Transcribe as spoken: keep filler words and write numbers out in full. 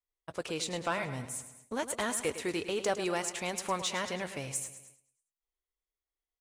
Application environments. Let's ask it through the A W S Transform chat interface.